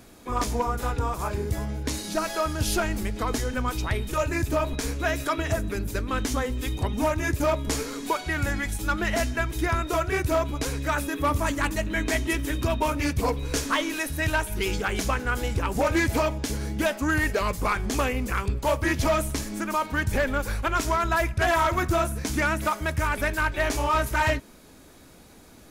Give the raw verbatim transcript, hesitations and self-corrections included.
My phone on a high. Shadow me shine, me career them a try dull it up. Like a me heavens them a try to come run it up. But the lyrics na me head them can't done it up. Cause if a fire dead me ready to go burn it up. I listen last day I banna me a hold it up. Get rid of bad mind and covetous. See them a pretend and that's one like they are with us. Can't stop me cause they not them all style.